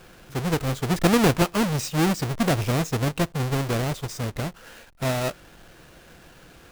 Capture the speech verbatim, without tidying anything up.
Il faut dire que Transformé, c'est quand même un plan ambitieux, c'est beaucoup d'argent, c'est vingt-quatre millions de dollars sur cinq ans. Euh,